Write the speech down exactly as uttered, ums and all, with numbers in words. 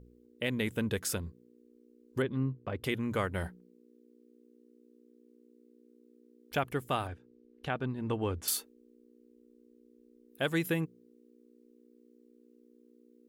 and Nathan Dixon. Written by Caden Gardner. Chapter five. Cabin in the Woods. Everything